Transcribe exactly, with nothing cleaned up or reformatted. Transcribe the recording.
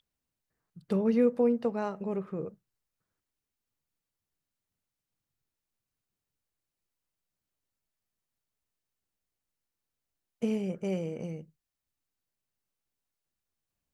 どういうポイントがゴルフ？ええ、ええ、ええ。